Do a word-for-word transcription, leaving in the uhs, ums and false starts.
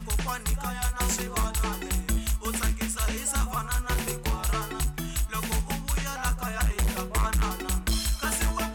kokwani kaya na swivanane u tsakisa hi savana na tikwarana loko u vuya la kaya eka banana kasi